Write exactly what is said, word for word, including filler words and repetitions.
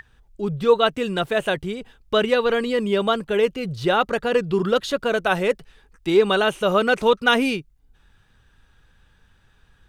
उद्योगातील नफ्यासाठी पर्यावरणीय नियमांकडे ते ज्या प्रकारे दुर्लक्ष करत आहेत ते मला सहनच होत नाही.